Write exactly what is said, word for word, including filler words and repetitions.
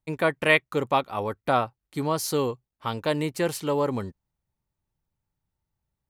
तांकां ट्रॅक करपाक आवडटा किंवा स हांकां नेचर्स लवर म्हण